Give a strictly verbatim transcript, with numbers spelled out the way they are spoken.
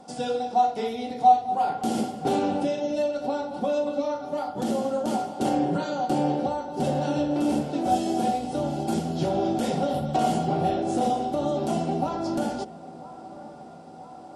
Seven o'clock, eight o'clock, rock. Ten, eleven o'clock, twelve o'clock, rock. We're going to rock round the clock tonight. The bang bang's on. Join me, huh? We had some fun. Hot scratch.